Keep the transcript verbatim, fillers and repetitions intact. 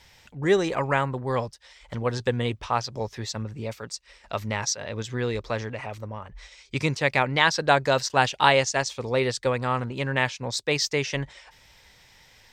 really around the world and what has been made possible through some of the efforts of NASA. It was really a pleasure to have them on. You can check out nasa dot gov slash I S S for the latest going on in the International Space Station.